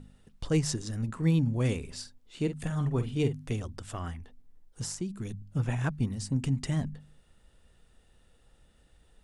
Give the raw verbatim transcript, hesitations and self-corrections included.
places and the green ways, she had found what he had failed to find, the secret of happiness and content.